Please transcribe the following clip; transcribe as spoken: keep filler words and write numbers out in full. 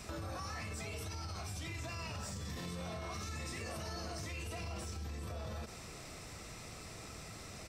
My Jesus! Jesus! My Jesus! Jesus!